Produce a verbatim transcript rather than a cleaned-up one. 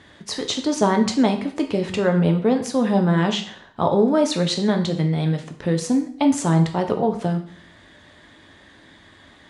which are designed to make of the gift a remembrance or homage, are always written under the name of the person and signed by the author.